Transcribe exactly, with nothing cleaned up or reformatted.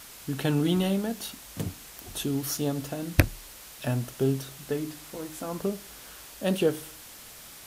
You can rename it to C M ten and build date, for example, and you have